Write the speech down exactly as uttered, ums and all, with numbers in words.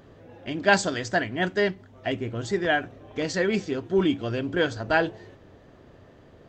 En caso de estar en ERTE, hay que considerar que el Servicio Público de Empleo Estatal